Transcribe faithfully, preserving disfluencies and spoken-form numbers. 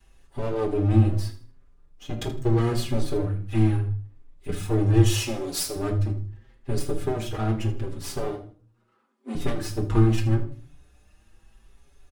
Follow the means. She took the last resort, and, if for this she was selected as the first object of assault, methinks the punishment